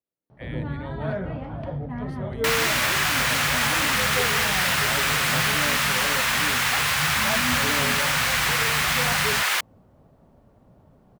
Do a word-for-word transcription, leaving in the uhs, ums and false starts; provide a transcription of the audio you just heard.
And you know what? So you